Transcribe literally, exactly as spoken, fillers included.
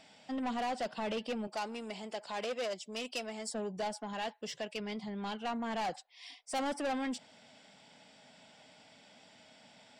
महाराज अखाड़े के मुकामी महंत अखाड़े व अजमेर के महंत स्वरूपदास महाराज, पुष्कर के महंत हनुमान राम महाराज, समस्त ब्राह्मण